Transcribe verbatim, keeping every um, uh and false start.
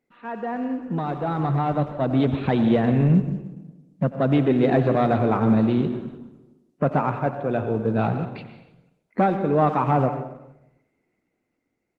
حدا ما دام هذا الطبيب حيا، الطبيب اللي أجرى له العملية، فتعهدت له بذلك. قال في الواقع هذا